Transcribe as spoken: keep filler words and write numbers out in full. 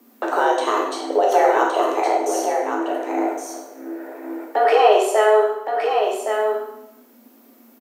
contact with their adoptive parents. With their adoptive parents. Okay, so, okay, so.